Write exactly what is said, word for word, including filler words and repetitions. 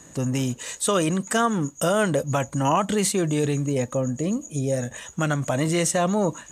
So income earned but not receive during the accounting year. మనం పని చేసాము,